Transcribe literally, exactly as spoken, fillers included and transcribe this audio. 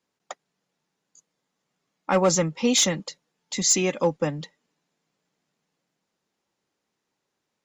I was impatient to see it opened.